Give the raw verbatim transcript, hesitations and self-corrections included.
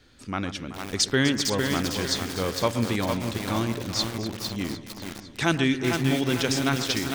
Management. Experienced wealth managers who go above and beyond to guide and support you. Can Do is more than just an attitude.